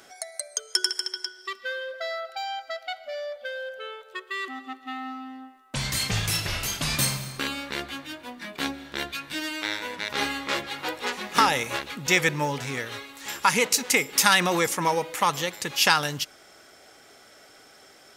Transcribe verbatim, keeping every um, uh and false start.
Hi, David Mould here. I hate to take time away from our project to challenge